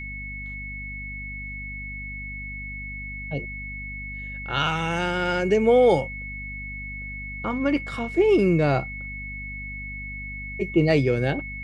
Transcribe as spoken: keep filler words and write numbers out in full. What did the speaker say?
はい。あー、でも、あんまりカフェインが入ってないような